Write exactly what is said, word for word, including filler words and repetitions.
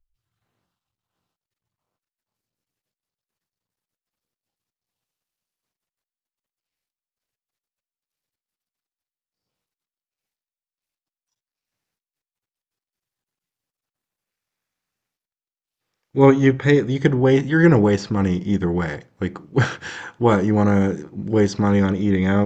Well, you pay, you could wait, you're gonna waste money either way. Like, what, you want to waste money on eating out?